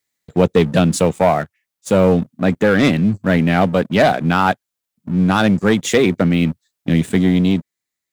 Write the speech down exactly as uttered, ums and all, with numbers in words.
what they've done so far. So like they're in right now, but yeah, not not in great shape. I mean, you know, you figure you need